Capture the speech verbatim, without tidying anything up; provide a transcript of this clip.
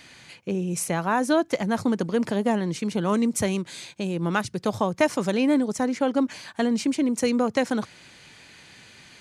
הסערה הזאת. אנחנו מדברים כרגע על אנשים שלא נמצאים ממש בתוך העוטף, אבל הנה אני רוצה לשאול גם על אנשים שנמצאים בעוטף. אנחנו...